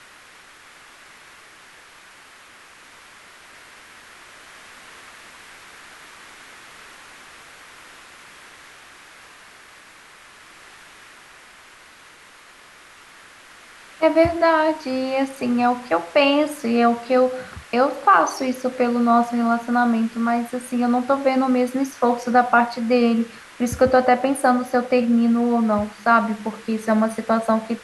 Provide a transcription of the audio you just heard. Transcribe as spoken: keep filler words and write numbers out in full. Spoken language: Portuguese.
É verdade, e assim, é o que eu penso e é o que eu, eu faço isso pelo nosso relacionamento, mas assim, eu não tô vendo o mesmo esforço da parte dele. Por isso que eu tô até pensando se eu termino ou não, sabe? Porque isso é uma situação que